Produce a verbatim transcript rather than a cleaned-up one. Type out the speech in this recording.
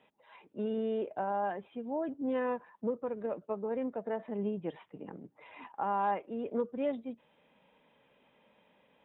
И а, сегодня мы поговорим как раз о лидерстве. А, и, но прежде